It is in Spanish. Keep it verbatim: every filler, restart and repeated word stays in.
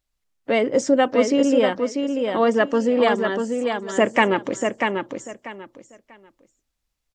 Pues, es una pues, posibilidad, es una posibilidad, o es la posibilidad, o es la más, posibilidad más cercana, pues, cercana, pues, cercana, pues, cercana, pues.